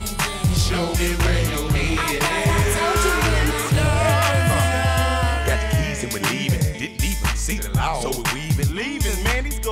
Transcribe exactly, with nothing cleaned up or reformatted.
Show me where your head at. Got the keys and we're leaving. Didn't even see the law, so we're weaving, leaving, man. These